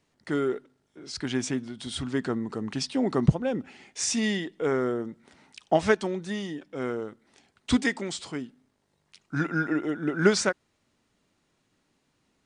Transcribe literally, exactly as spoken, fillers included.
que ce que j'ai essayé de te soulever comme, comme question, comme problème, si euh, en fait on dit euh, tout est construit, le, le, le, le sac